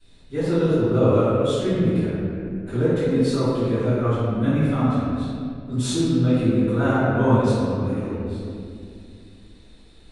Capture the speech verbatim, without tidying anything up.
Yet a little lower, a stream began, collecting itself together out of many fountains, and soon making a glad noise among the hills.